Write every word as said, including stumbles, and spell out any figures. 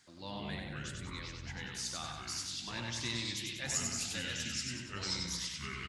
lawmakers being able to trade stocks. My understanding is the S E C, that S E C employees